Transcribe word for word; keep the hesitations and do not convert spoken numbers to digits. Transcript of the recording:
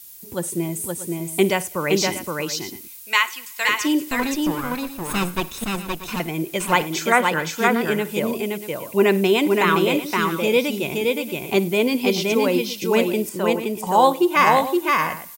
hopelessness, hopelessness, and desperation. And desperation. Matthew thirteen forty-four says the says the heaven is like treasure, treasure in a field. In a field. When a man when found, a man it, found he it, hid it again, hid it again, and then in his joy went and sold all he had, all he had.